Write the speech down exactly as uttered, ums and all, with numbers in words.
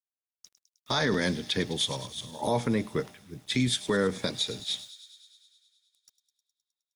Higher-end table saws are often equipped with T-square fences.